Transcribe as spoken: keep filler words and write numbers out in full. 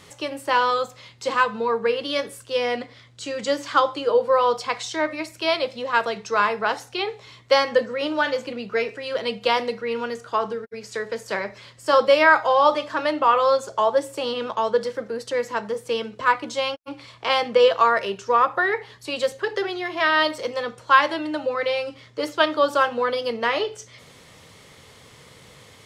skin cells, to have more radiant skin, to just help the overall texture of your skin. If you have like dry, rough skin, then the green one is going to be great for you. And again, the green one is called the Resurfacer. So they are all, they come in bottles, all the same. All the different boosters have the same packaging, and they are a dropper. So you just put them in your hand and then apply them in the morning. This one goes on morning and night.